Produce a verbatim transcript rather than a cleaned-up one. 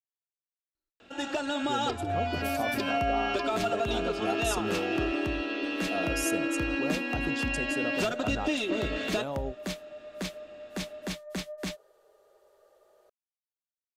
Uh, sense. Well, I think she takes it up a notch further. Well,